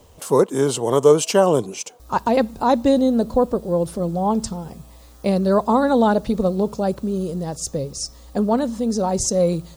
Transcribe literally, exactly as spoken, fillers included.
Foot is one of those challenged. I have, I've been in the corporate world for a long time, and there aren't a lot of people that look like me in that space. And one of the things that I say